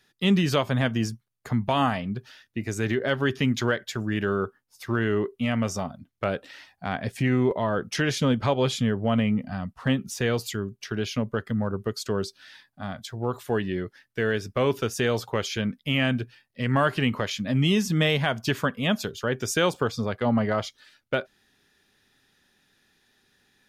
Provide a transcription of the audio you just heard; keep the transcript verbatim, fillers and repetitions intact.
indies often have these combined because they do everything direct to reader through Amazon. But uh, if you are traditionally published and you're wanting uh, print sales through traditional brick and mortar bookstores uh, to work for you, there is both a sales question and a marketing question. And these may have different answers, right? The salesperson is like, oh my gosh, but